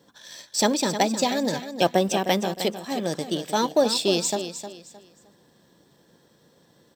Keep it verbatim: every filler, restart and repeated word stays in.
想不想搬家呢？要搬家搬到最快乐的地方，或许